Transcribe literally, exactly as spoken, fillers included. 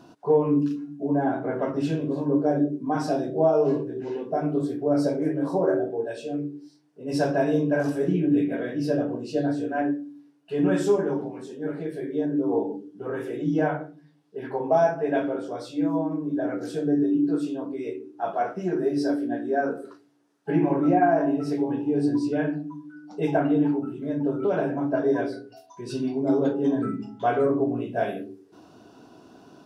con una repartición y con un local más adecuado, donde por lo tanto se pueda servir mejor a la población en esa tarea intransferible que realiza la Policía Nacional, que no es solo, como el señor jefe bien lo, lo refería, el combate, la persuasión y la represión del delito, sino que a partir de esa finalidad primordial y de ese cometido esencial, es también el cumplimiento de todas las demás tareas que sin ninguna duda tienen valor comunitario.